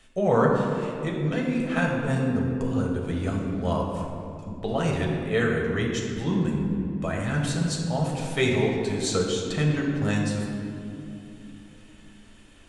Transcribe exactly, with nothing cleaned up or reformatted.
Or it may have been the bud of a young love, blighted ere it reached blooming, by absence oft fatal to such tender plants of